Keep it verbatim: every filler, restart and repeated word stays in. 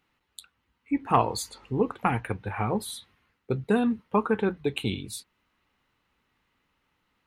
He paused, looked back at the house, but then pocketed the keys.